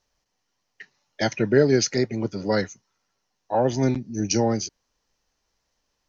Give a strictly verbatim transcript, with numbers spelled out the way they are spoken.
After barely escaping with his life, Arslan rejoins